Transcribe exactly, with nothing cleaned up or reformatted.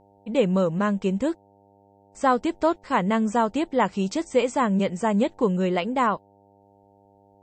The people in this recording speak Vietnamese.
để mở mang kiến thức. Giao tiếp tốt, khả năng giao tiếp là khí chất dễ dàng nhận ra nhất của người lãnh đạo.